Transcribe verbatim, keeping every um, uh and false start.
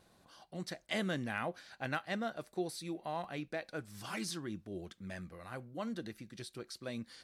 On to Emma now. And now, Emma, of course, you are a Bet Advisory Board member. And I wondered if you could just to explain